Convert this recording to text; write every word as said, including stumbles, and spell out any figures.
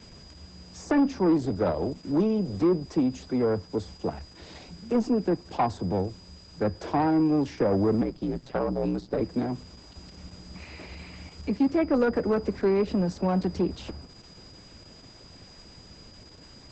Centuries ago, we did teach the Earth was flat. Isn't it possible that time will show we're making a terrible mistake now? If you take a look at what the creationists want to teach,